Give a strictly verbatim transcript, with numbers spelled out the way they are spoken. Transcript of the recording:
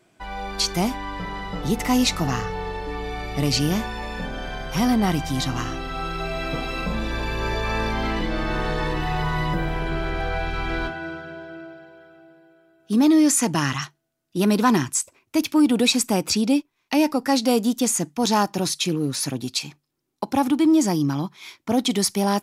Čte Jitka Ježková. Režie Helena Rytířová. Jmenuji se Bára. Je mi dvanáct. Teď půjdu do šesté třídy a jako každé dítě se pořád rozčiluju s rodiči. Opravdu by mě zajímalo, proč dospěláci